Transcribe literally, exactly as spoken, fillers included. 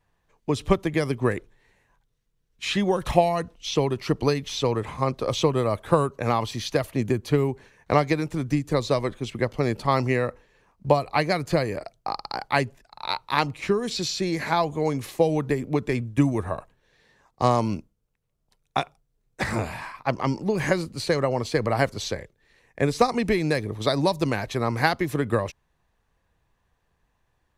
was put together great. She worked hard, so did Triple H, so did Hunt, uh, so did uh, Kurt, and obviously Stephanie did too. And I'll get into the details of it because we got plenty of time here. But I got to tell you, I, I, I, I'm curious to see how going forward they what they do with her. Um, I, I'm, I'm a little hesitant to say what I want to say, but I have to say it. And it's not me being negative because I love the match and I'm happy for the girls.